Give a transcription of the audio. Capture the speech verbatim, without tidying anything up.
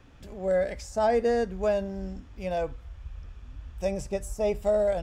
we're excited when, you know, things get safer and